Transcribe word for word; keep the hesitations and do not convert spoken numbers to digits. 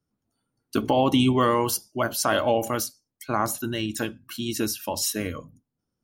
The Body Worlds website offers plastinated pieces for sale.